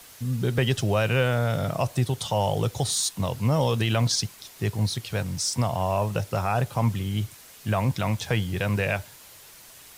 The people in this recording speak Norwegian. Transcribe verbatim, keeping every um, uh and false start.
begge to er at de totale kostnadene og de langsiktige konsekvensene av dette her kan bli langt, langt høyere enn det